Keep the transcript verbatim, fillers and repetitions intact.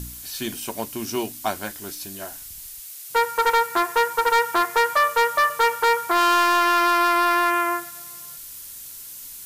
s'ils seront toujours avec le Seigneur.